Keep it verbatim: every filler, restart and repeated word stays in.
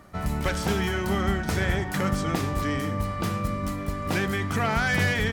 But still your words, they cut so deep. They may cry.